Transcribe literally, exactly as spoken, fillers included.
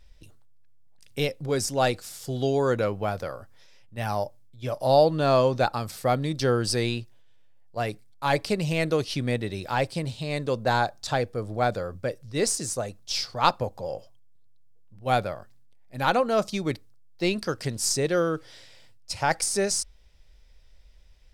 It was like Florida weather. Now, you all know that I'm from New Jersey. Like, I can handle humidity. I can handle that type of weather. But this is like tropical weather. And I don't know if you would think or consider Texas